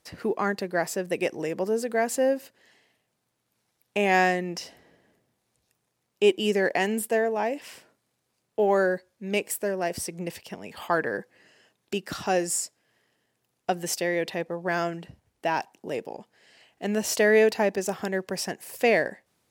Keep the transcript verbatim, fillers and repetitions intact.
who aren't aggressive that get labeled as aggressive, and it either ends their life or makes their life significantly harder because of the stereotype around that label. And the stereotype is one hundred percent fair.